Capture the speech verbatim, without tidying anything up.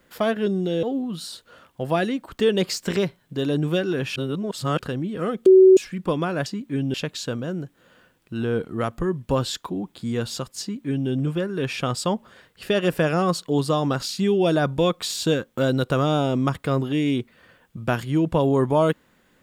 faire une pause. On va aller écouter un extrait de la nouvelle chanson de notre ami, un qui suit pas mal assez une chaque semaine, le rappeur Bosco, qui a sorti une nouvelle chanson qui fait référence aux arts martiaux, à la boxe, euh, notamment Marc-André Barrios Powerbar.